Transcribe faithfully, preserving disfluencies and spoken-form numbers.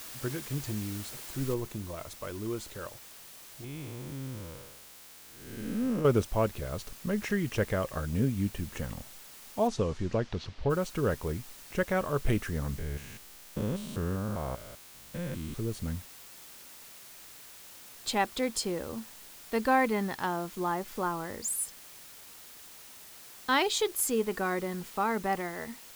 Bridget continues Through the Looking Glass by Lewis Carroll. Enjoy this podcast, make sure you check out our new YouTube channel. Also, if you'd like to support us directly, check out our Patreon page. For listening. Chapter two. The Garden of Live Flowers. I should see the garden far better.